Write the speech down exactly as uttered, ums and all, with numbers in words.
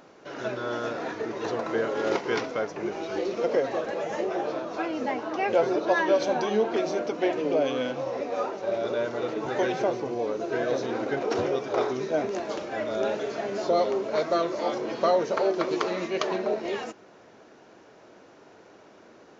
En uh, dit was ongeveer uh, veertig, vijftig minuten zoiets. Oké. Okay. Ja, als er wel zo'n driehoek in zit, dan ben je niet blij. Uh. Uh, nee, maar dat, dat kon je van tevoren. Dat kun je wel zien. Je kunt zien wat hij gaat doen. Ja. En, uh, Zo, uh, bouwen, bouwen ze altijd in één richting op?